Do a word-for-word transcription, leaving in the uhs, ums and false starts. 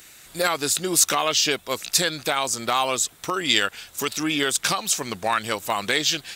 Now, this new scholarship of ten thousand dollars per year for three years comes from the Barnhill Foundation.